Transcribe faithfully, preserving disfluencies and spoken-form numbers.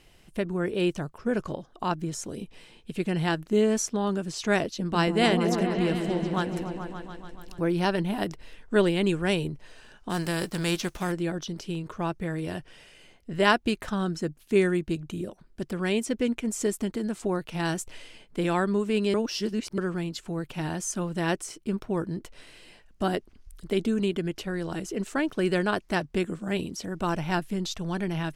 February eighth are critical, obviously, if you're going to have this long of a stretch. And by then, it's going to be a full month where you haven't had really any rain on the, the major part of the Argentine crop area. That becomes a very big deal. But the rains have been consistent in the forecast. They are moving in the range forecast, so that's important. But they do need to materialize. And frankly, they're not that big of rains. They're about a half inch to one and a half